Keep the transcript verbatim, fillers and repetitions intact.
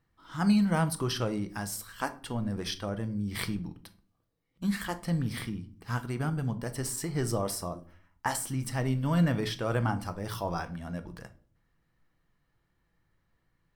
همین رمزگشایی از خط و نوشتار میخی بود. این خط میخی تقریباً به مدت سه هزار سال اصلی ترین نوع نوشتار منطقه خاورمیانه بوده.